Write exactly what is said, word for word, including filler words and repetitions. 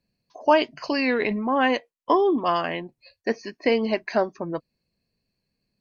quite clear in my own mind that the thing had come from the